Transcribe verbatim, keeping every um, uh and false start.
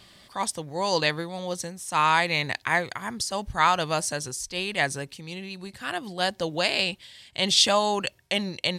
across the world, everyone was inside, and I, I'm so proud of us as a state, as a community. We kind of led the way and showed and, and